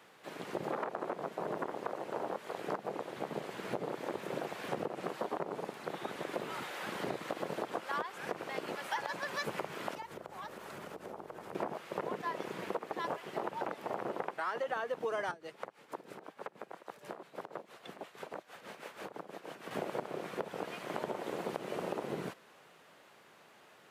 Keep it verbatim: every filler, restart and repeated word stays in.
डाल दे डाल दे पूरा डाल दे।